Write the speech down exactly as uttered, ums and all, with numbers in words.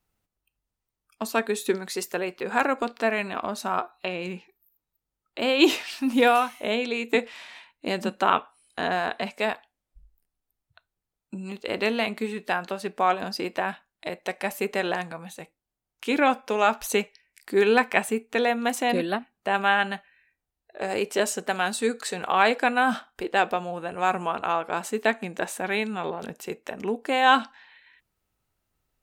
Osa kysymyksistä liittyy Harry Potteriin ja osa ei, ei, joo, ei liity. Ja tota, äh, ehkä nyt edelleen kysytään tosi paljon siitä, että käsitelläänkö me se kirottu lapsi. Kyllä, käsittelemme sen. Kyllä. Tämän, itse asiassa tämän syksyn aikana. Pitääpä muuten varmaan alkaa sitäkin tässä rinnalla nyt sitten lukea.